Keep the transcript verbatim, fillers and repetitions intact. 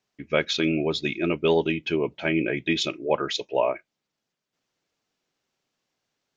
Vexing was the inability to obtain a decent water supply.